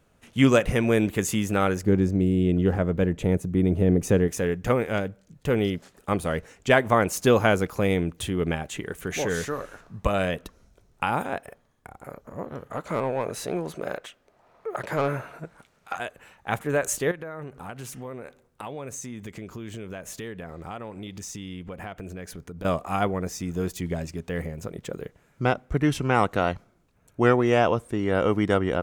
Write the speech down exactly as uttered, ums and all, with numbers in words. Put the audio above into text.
you let him win because he's not as good as me and you have a better chance of beating him, et cetera, et cetera. Tony, uh, Tony I'm sorry, Jack Vaughn still has a claim to a match here for well, sure. sure. But I I, I kind of want a singles match. I kind of, after that stare down, I just want to, I want to see the conclusion of that stare down. I don't need to see what happens next with the belt. I want to see those two guys get their hands on each other. Matt, Producer Malachi, where are we at with the uh, O V W update?